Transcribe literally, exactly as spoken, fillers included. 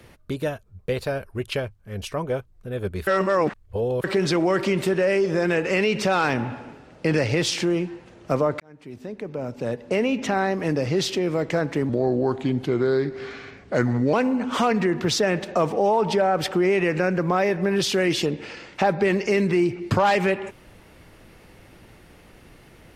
bigger, better, richer and stronger than ever before. Americans are working today than at any time in the history of our country. Think about that. Any time in the history of our country, more working today. And one hundred percent of all jobs created under my administration have been in the private